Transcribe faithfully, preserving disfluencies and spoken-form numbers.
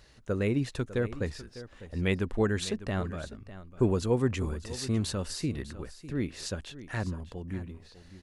The ladies took their places and made the porter sit down by them, who was overjoyed to see himself seated with three such admirable beauties.